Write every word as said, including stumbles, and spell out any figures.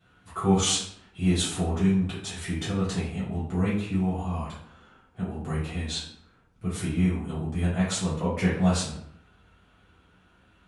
Of course, he is foredoomed to futility. It will break your heart. It will break his. But for you, it will be an excellent object lesson.